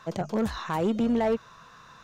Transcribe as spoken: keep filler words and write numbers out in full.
था और high beam light